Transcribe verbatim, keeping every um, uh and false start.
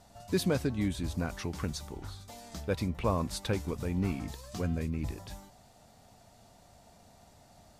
This method uses natural principles, letting plants take what they need when they need it.